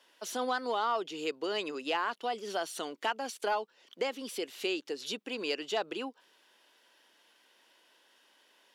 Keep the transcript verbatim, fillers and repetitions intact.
A atualização anual de rebanho e a atualização cadastral devem ser feitas de primeiro de abril